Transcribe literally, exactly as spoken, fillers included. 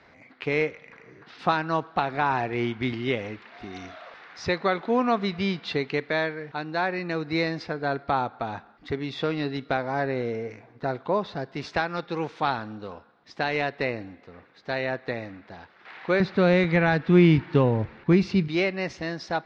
che fanno pagare i biglietti. Se qualcuno vi dice che per andare in udienza dal Papa c'è bisogno di pagare qualcosa, ti stanno truffando. Stai attento, stai attenta. Questo è gratuito. Qui si viene senza